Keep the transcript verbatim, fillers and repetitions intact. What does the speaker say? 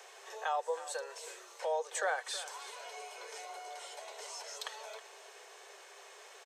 albums and all the tracks.